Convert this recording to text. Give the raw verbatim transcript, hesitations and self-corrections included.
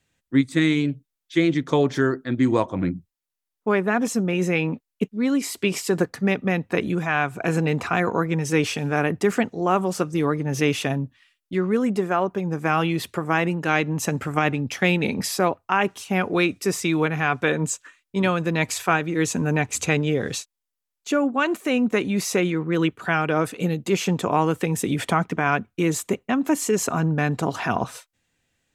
retain, change a culture, and be welcoming. Boy, that is amazing. It really speaks to the commitment that you have as an entire organization, that at different levels of the organization, you're really developing the values, providing guidance, and providing training. So I can't wait to see what happens, you know, in the next five years and the next ten years. Joe, one thing that you say you're really proud of, in addition to all the things that you've talked about, is the emphasis on mental health.